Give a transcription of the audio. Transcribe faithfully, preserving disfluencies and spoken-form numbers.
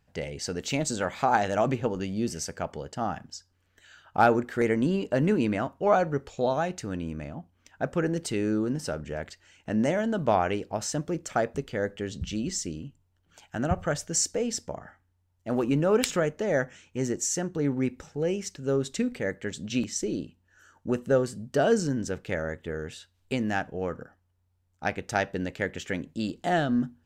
day. So the chances are high that I'll be able to use this a couple of times. I would create a, e a new email, or I'd reply to an email. I put in the to in the subject, and there in the body, I'll simply type the characters G C, and then I'll press the space bar. And what you noticed right there is it simply replaced those two characters, G C, with those dozens of characters in that order. I could type in the character string E M